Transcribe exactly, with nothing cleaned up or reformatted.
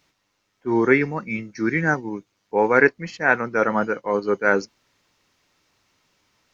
دوره ما اینجوری نبود. باورت می‌شه الان درآمد آزاد از